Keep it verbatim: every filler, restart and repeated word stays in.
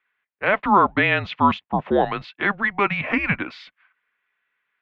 After our band's first performance, everybody hated us.